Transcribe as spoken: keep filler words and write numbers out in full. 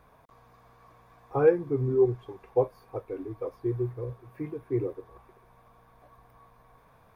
Allen Bemühungen zum Trotz hat der Legastheniker viele Fehler gemacht.